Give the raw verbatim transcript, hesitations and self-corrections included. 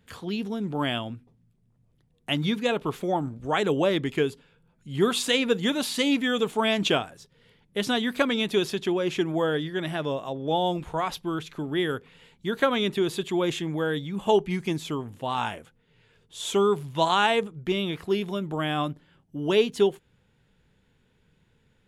Cleveland Brown, and you've got to perform right away because you're saving, you're the savior of the franchise. It's not you're coming into a situation where you're going to have a, a long, prosperous career. You're coming into a situation where you hope you can survive. Survive being a Cleveland Brown. Wait till